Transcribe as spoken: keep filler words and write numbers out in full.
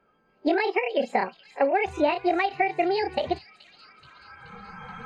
You might hurt yourself, or worse yet, you might hurt the meal ticket.